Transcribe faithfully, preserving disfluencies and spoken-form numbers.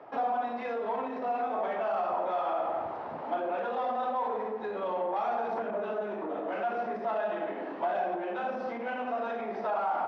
సంబంధించి లోన్ ఇస్తారని బయట ఒక మరి ప్రజల్లో అందరిలో బాగా తెలిసిన ప్రజలందరికీ కూడా వెండర్స్కి ఇస్తారని చెప్పి మరి వెండర్స్ స్ట్రీట్ వెండర్స్ అందరికీ ఇస్తారా?